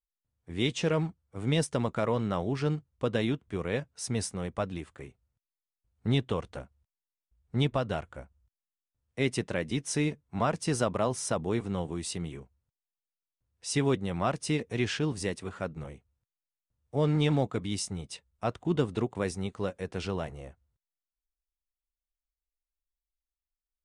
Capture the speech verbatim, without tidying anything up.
Вечером вместо макарон на ужин подают пюре с мясной подливкой. Ни торта, ни подарка. Эти традиции Марти забрал с собой в новую семью. Сегодня Марти решил взять выходной. Он не мог объяснить, откуда вдруг возникло это желание.